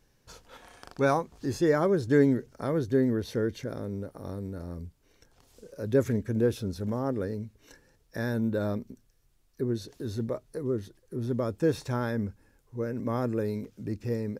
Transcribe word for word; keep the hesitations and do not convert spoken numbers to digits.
Well, you see, I was doing I was doing research on on um, uh, different conditions of modeling, and um, it was it was about it was it was about this time when modeling became